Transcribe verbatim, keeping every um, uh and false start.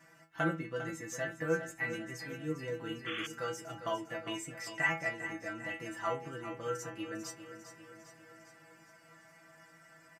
Hello people, this is Self-Turds, and in this video we are going to discuss about a basic stack algorithm, that is how to reverse a given string.